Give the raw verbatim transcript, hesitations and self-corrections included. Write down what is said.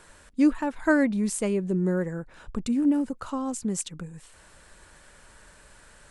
You have heard, you say, of the murder, but do you know the cause, Mister Booth?